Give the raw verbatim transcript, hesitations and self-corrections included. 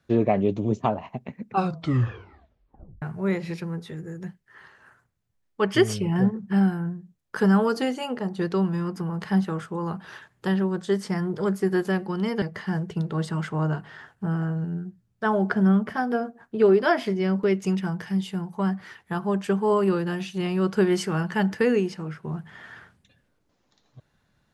就是感觉读不下来。啊，对，我也是这么觉得的。我之前，嗯，对，嗯，可能我最近感觉都没有怎么看小说了，但是我之前我记得在国内的看挺多小说的，嗯，但我可能看的有一段时间会经常看玄幻，然后之后有一段时间又特别喜欢看推理小说。